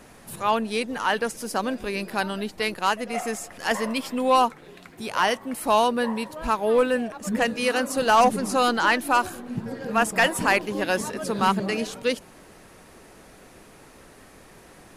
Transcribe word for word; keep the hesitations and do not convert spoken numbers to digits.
Frauen jeden Alters zusammenbringen kann. Und ich denke gerade dieses, also nicht nur die alten Formen mit Parolen skandieren zu laufen, sondern einfach was ganzheitlicheres zu machen, denke ich, spricht